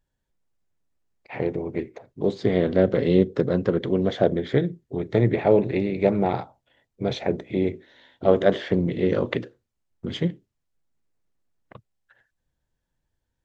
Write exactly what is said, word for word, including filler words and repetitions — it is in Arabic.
حلو جدا. بصي، هي اللعبة ايه؟ بتبقى انت بتقول مشهد من الفيلم والتاني بيحاول ايه يجمع مشهد ايه، او اتقال في فيلم ايه او كده. ماشي.